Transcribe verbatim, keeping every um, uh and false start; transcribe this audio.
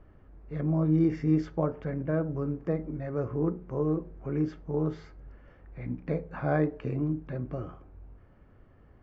M O E Sea Sports Centre, Boon Teck Neighbourhood Police Post and Teck Hai Keng Temple.